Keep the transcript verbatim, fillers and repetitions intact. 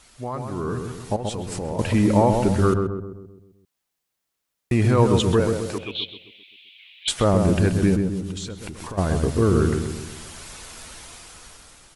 Wanderer also thought he often heard. He held his breath till he found it had been the deceptive cry of a bird.